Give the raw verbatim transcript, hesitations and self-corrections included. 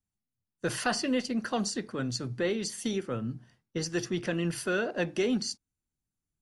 The fascinating consequence of Bayes' theorem is that we can infer against